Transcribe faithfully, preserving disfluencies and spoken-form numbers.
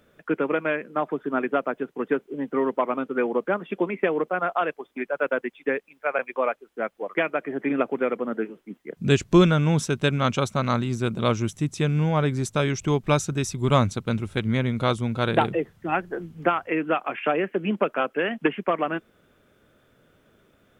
câtă vreme n-a fost finalizat acest proces în interiorul Parlamentului European și Comisia Europeană are posibilitatea de a decide intrarea în vigoare a acestui acord, chiar dacă se trimite la Curtea Europeană de Justiție. Deci până nu se termină această analiză de la Justiție, nu ar exista, eu știu, o plasă de siguranță pentru fermieri în cazul în care... Da, exact, da, exact, așa este, din păcate, deși Parlamentul